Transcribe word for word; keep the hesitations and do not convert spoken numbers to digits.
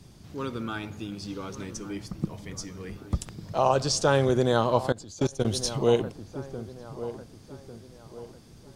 What are the main things you guys need to lift offensively? Oh, just staying within our offensive systems. We're,